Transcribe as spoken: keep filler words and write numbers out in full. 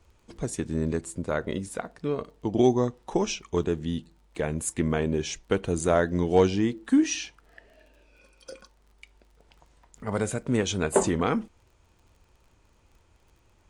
passiert in den letzten Tagen. Ich sag nur Roger Kosch oder wie ganz gemeine Spötter sagen, Roger Küsch. Aber das hatten wir ja schon als Thema.